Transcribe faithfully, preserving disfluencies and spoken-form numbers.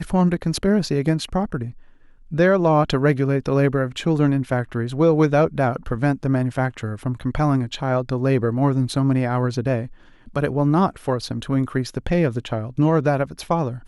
They formed a conspiracy against property. Their law to regulate the labor of children in factories will without doubt prevent the manufacturer from compelling a child to labor more than so many hours a day, but it will not force him to increase the pay of the child, nor that of its father.